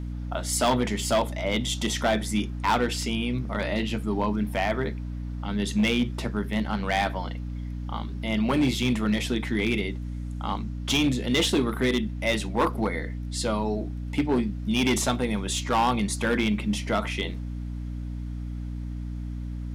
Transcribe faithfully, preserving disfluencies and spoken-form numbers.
Uh, selvage or self-edge describes the outer seam or edge of the woven fabric. Um, is made to prevent unraveling. Um, and when these jeans were initially created, um, jeans initially were created as workwear. So people needed something that was strong and sturdy in construction